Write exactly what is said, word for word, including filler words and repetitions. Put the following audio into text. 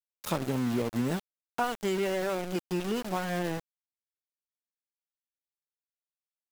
travailler en milieu ordinaire? Ah, c'est euh, l'équilibre. Euh...